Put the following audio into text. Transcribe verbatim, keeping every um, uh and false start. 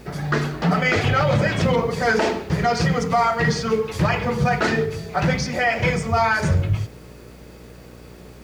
I mean, you know, I was into it because, you know, she was biracial, light complected. I think she had hazel eyes.